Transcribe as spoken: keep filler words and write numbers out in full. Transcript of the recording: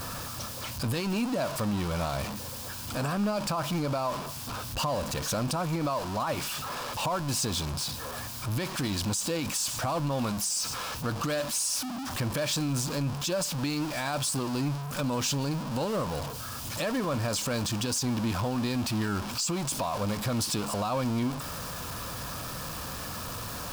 They need that from you and I. And I'm not talking about politics. I'm talking about life, hard decisions, victories, mistakes, proud moments, regrets, confessions, and just being absolutely emotionally vulnerable. Everyone has friends who just seem to be honed into your sweet spot when it comes to allowing you